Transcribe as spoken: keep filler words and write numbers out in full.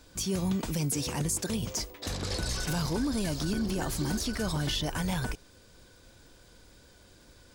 Orientierung, wenn sich alles dreht. Warum reagieren wir auf manche Geräusche allergisch?